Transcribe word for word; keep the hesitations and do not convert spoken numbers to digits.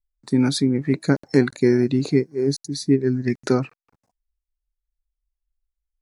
latino significa "el que dirige", es decir, el director.